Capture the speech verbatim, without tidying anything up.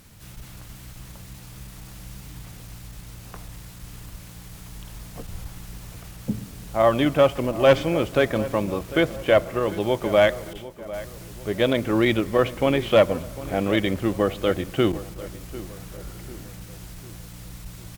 Our New Testament lesson is taken from the fifth chapter of the book of Acts, beginning to read at verse twenty-seven and reading through verse thirty-two.